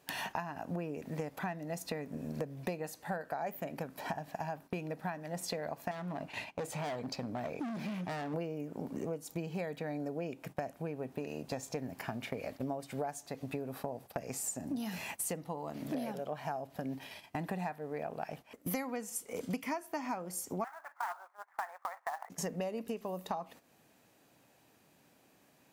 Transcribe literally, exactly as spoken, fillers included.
Uh, we, the Prime Minister, the biggest perk, I think, of, of, of being the Prime Ministerial family is Harrington Lake. Mm-hmm. And we would be here during the week, but we would be just in the country at the most rustic, beautiful place, and yeah. simple and very yeah. little help, and, and could have a real life. There was, because the house, one of the problems with twenty-four seven is that many people have talked